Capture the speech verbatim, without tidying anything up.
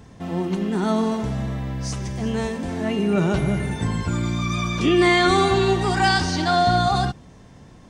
女を捨てないわネオン暮らしの